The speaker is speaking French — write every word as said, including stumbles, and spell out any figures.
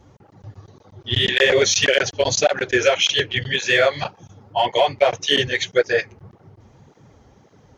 Il est aussi responsable des archives du muséum, en grande partie inexploitées.